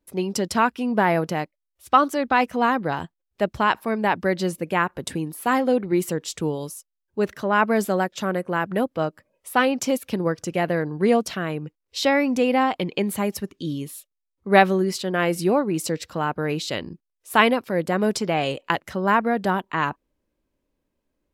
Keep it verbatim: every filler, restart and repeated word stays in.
Listening to Talking Biotech, sponsored by Colabra, the platform that bridges the gap between siloed research tools. With Colabra's electronic lab notebook, scientists can work together in real time, sharing data and insights with ease. Revolutionize your research collaboration. Sign up for a demo today at Colabra dot app.